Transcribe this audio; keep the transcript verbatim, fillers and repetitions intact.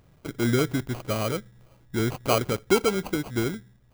Ele é esse cara, e esse cara que é totalmente diferente dele,